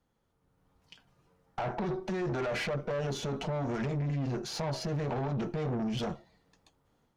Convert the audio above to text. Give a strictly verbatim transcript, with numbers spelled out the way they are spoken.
À côté de la chapelle se trouve l'église San Severo de Pérouse.